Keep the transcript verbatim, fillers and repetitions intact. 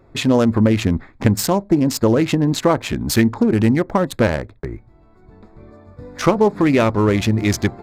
additional information, consult the installation instructions included in your parts bag. Trouble-free operation is dependent